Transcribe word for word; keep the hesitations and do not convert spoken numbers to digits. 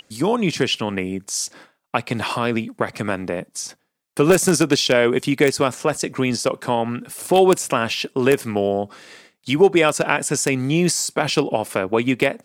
your nutritional needs, I can highly recommend it. For listeners of the show, if you go to athleticgreens.com forward slash live more, you will be able to access a new special offer where you get